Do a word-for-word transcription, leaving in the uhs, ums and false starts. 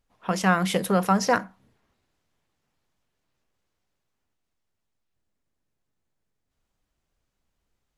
好像选错了方向。